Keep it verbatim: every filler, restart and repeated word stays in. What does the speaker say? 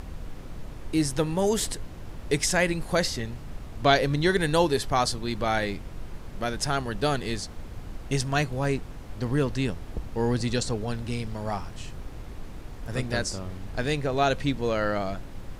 is the most exciting question. By I mean, you're gonna know this possibly by by the time we're done. Is is Mike White the real deal, or was he just a one-game mirage? I think that's. I think a lot of people are uh,